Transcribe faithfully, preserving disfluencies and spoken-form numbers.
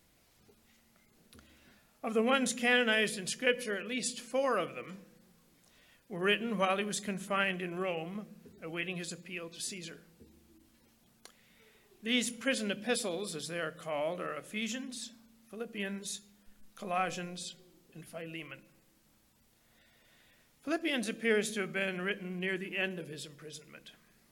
Of the ones canonized in Scripture, at least four of them were written while he was confined in Rome, awaiting his appeal to Caesar. These prison epistles, as they are called, are Ephesians, Philippians, Colossians, and Philemon. Philippians appears to have been written near the end of his imprisonment.